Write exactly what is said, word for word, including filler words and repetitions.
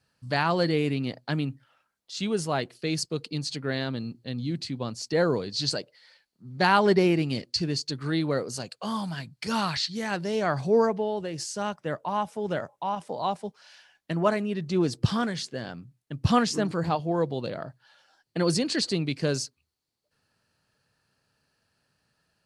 validating it. I mean, she was like Facebook, Instagram, and, and YouTube on steroids, just like validating it to this degree where it was like, oh my gosh, yeah, they are horrible. They suck. They're awful. They're awful, awful. And what I need to do is punish them and punish them for how horrible they are. And it was interesting because